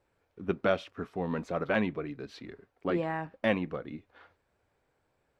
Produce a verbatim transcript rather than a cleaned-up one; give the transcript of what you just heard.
the best performance out of anybody this year. Like, yeah. anybody.